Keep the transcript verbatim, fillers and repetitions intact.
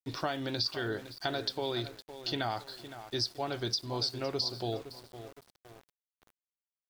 Prime Minister Anatoly Kinakh is one of its most noticeable